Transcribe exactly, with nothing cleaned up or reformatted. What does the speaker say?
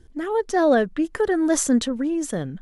Now, Adela, be good and listen to reason.